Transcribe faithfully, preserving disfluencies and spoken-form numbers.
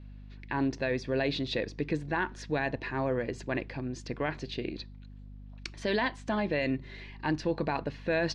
and those relationships, because that's where the power is when it comes to gratitude. So let's dive in and talk about the first